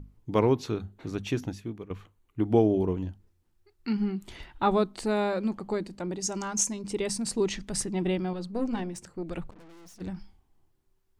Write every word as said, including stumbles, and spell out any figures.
бороться за честность выборов любого уровня. Угу. А вот, ну, какой-то там резонансный, интересный случай в последнее время у вас был на местных выборах, куда вы ездили?